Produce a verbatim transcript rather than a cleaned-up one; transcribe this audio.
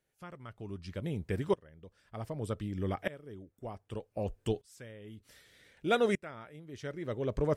farmacologicamente, ricorrendo alla famosa pillola R U quattro otto sei. La novità invece arriva con l'approvazione